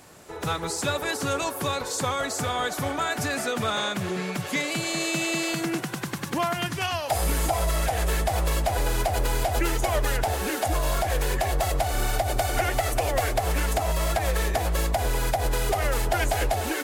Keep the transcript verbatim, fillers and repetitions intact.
I'm a selfish little fuck. Sorry, sorry for my gentleman king. Where you go? You told me. You told me. You told me. You told me. You told me. We're busy.